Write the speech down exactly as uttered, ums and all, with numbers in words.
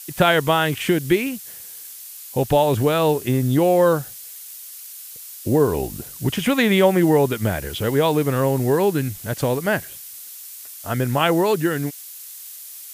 tire buying should be. Hope all is well in your world, which is really the only world that matters, right? We all live in our own world, and that's all that matters. I'm in my world, you're in